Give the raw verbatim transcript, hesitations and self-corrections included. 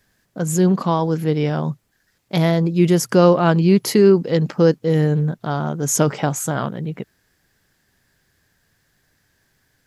a Zoom call with video, and you just go on YouTube and put in uh, the SoCal Sound, and you can